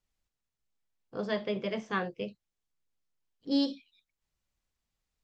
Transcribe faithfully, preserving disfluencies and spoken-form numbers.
O sea, está interesante. Y